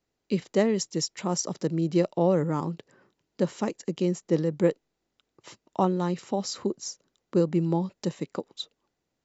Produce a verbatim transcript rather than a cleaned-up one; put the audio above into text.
If there is distrust of the media all around, the fight against deliberate online falsehoods will be more difficult.